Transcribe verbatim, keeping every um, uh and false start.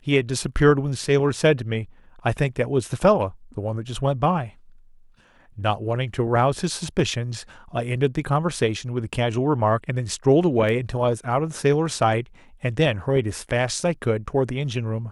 He had disappeared when the sailor said to me, "I think that was the fella, the one that just went by." Not wanting to arouse his suspicions, I ended the conversation with a casual remark and then strolled away until I was out of the sailor's sight, and then hurried as fast as I could toward the engine room.